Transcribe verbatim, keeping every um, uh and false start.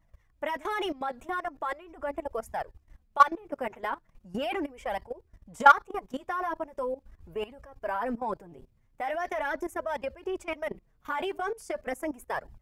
ప్రధాని మధ్యాహ్నం పన్నెండు గంటలకు వస్తారు. పన్నెండు గంటల ఏడు నిమిషాలకు జాతీయ గీతాలాపనతో వేడుక ప్రారంభమవుతుంది. తర్వాత రాజ్యసభ డిప్యూటీ చైర్మన్ హరివంశ్ ప్రసంగిస్తారు.